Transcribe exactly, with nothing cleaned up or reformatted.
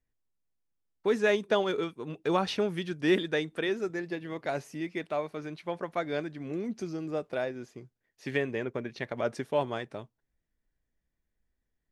Pois é, então, eu, eu, eu achei um vídeo dele, da empresa dele de advocacia, que ele tava fazendo tipo uma propaganda de muitos anos atrás, assim, se vendendo quando ele tinha acabado de se formar e tal.